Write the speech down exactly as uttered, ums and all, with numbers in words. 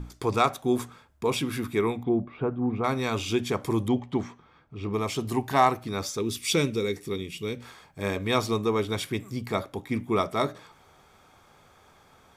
podatków poszlibyśmy w kierunku przedłużania życia produktów, żeby nasze drukarki, nasz cały sprzęt elektroniczny miał lądować na śmietnikach po kilku latach.